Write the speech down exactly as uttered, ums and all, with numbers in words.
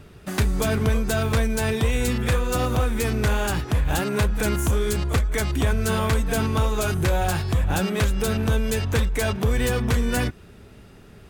Ты бармен, давай налей белого вина. Она танцует, пока пьяна, ой да молода, а между нами только буря буйна.